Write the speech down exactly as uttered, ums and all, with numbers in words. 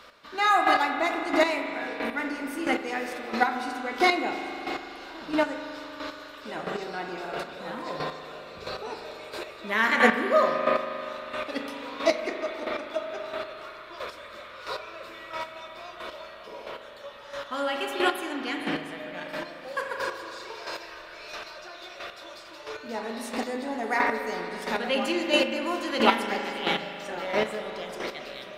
No, but like back in the day, uh, Run D M C, like they used to, rappers used to wear Kangol. You know, like, no, you have no idea what I'm talking about. Now I have to Google. Oh, I guess we don't see them dancing. I forgot. Yeah, they're just they're doing the rapper thing. Just but they do they they will do the dance break at the end. So there is a little dance break at the end.